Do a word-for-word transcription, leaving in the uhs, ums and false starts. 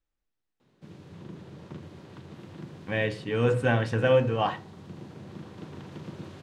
ماشي، بص انا مش هزود واحد.